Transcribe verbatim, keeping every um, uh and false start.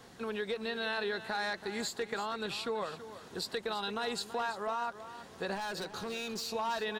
When you're getting in and out of your kayak, that you stick it on the shore. You stick it on a nice flat rock that has a clean slide in it.